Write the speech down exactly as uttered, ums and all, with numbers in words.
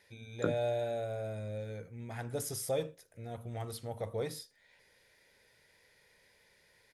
طيب. ال- هندسه السايت، ان انا اكون مهندس موقع كويس.